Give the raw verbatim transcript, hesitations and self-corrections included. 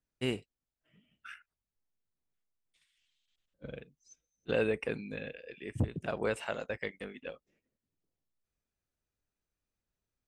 ايه؟ لا ده كان الإفيه بتاع ابويا اتحرق، ده كان جميل أوي.